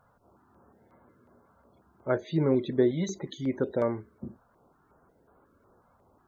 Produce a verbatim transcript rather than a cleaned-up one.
Афина, у тебя есть какие-то там